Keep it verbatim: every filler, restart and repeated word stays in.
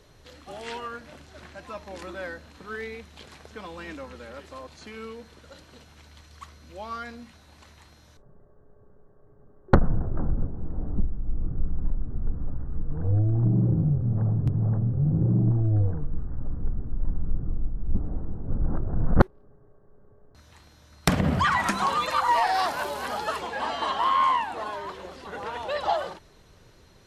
Four, that's up over there. Three, it's gonna land over there. That's all. Two, one.